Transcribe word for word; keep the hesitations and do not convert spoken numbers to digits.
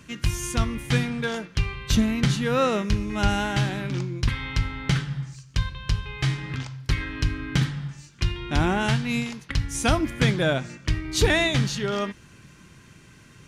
It's something to change your mind. I need something to change your mind.